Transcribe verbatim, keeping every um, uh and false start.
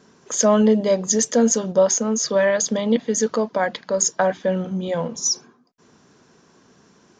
only the existence of bosons, whereas many physical particles are fermions.